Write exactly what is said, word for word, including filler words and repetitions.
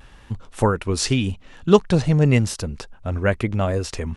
for it was he, looked at him an instant and recognized him.